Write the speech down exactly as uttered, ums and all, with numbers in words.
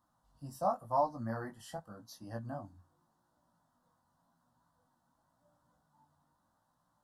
He thought of all the married shepherds he had known.